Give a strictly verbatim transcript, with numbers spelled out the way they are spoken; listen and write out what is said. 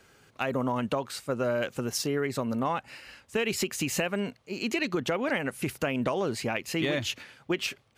Eight or nine dogs for the for the series on the night. thirty sixty-seven, he did a good job. We went around at fifteen dollars, Yatesy, yeah. which which